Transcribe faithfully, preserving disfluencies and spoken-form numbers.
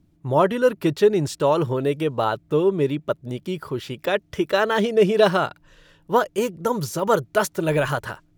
Modular kitchen install होने के बाद तो मेरी पत्नी की खुशी का ठिकाना ही नहीं रहा। वह एकदम ज़बरदस्त लग रहा था!